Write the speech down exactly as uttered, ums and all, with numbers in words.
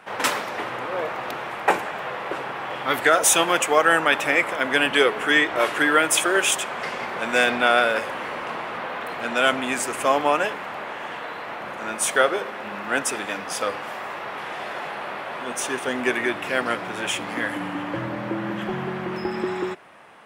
I've got so much water in my tank. I'm gonna do a pre a pre-rinse first, and then uh, and then I'm gonna use the foam on it, and then scrub it and rinse it again. So let's see if I can get a good camera position here.